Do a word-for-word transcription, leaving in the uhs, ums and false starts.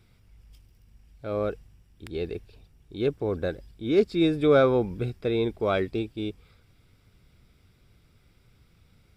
और ये देखिए ये पाउडर, ये चीज़ जो है वो बेहतरीन क्वालिटी की